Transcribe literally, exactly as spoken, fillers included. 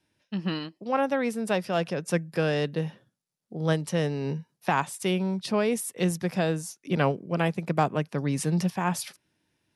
Mm-hmm. One of the reasons I feel like it's a good Lenten fasting choice is because, you know, when I think about like the reason to fast,